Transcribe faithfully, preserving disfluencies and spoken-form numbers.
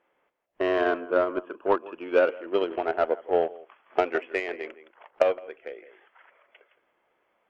And um, it's important to do that if you really want to have a full understanding of the case.